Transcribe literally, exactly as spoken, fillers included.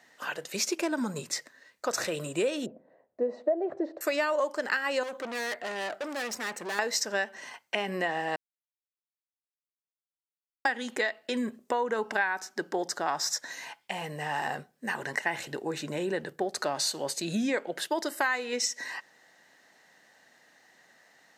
Oh, dat wist ik helemaal niet. Ik had geen idee. Dus wellicht is het voor jou ook een eye-opener uh, om daar eens naar te luisteren. En uh, Marieke in Podopraat, de podcast. En uh, nou, dan krijg je de originele, de podcast zoals die hier op Spotify is.